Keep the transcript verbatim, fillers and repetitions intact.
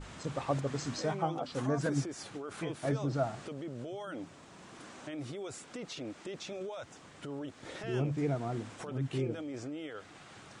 ست حضر بس مساحة عشان لازم عايز نزاع. And he was teaching, teaching what? To repent, for the kingdom is near.